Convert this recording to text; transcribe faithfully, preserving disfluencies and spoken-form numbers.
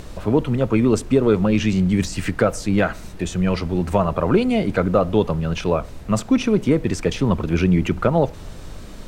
И вот у меня появилась первая в моей жизни диверсификация. То есть у меня уже было два направления, и когда Dota мне начала наскучивать, я перескочил на продвижение YouTube-каналов.